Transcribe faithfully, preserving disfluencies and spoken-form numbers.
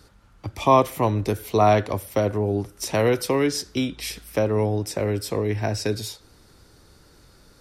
Apart from the flag of federal territories, each federal territory has its